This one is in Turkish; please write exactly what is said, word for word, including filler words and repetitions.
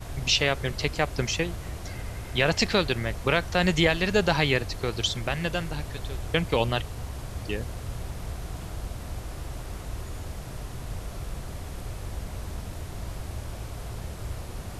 bir şey yapmıyorum. Tek yaptığım şey yaratık öldürmek. Bırak da hani diğerleri de daha yaratık öldürsün. Ben neden daha kötü öldürüyorum ki onlar diye.